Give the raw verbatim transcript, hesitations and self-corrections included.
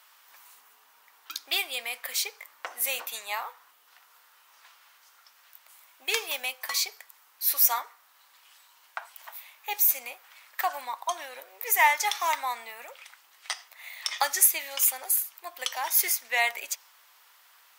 bir yemek kaşık zeytinyağı, bir yemek kaşık susam. Hepsini kabıma alıyorum. Güzelce harmanlıyorum. Acı seviyorsanız mutlaka süs biber de iç.